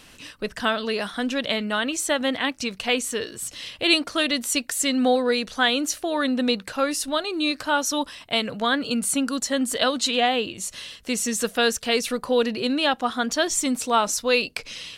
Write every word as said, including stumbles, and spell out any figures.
with currently one hundred ninety-seven active cases. It included six in Moree Plains, four in the Mid-Coast, one in Newcastle and one in Singleton's L G As. This is the first case recorded in the Upper Hunter since last week.